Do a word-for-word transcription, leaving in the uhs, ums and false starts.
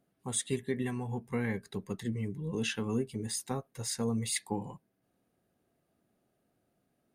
Оскільки для мого проекту потрібні були лише великі міста та села міського